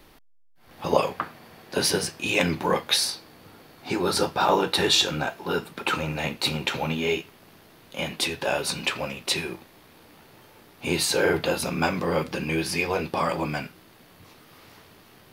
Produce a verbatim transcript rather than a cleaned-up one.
Hello, this is Ian Brooks. He was a politician that lived between nineteen twenty-eight and two thousand twenty-two. He served as a member of the New Zealand Parliament.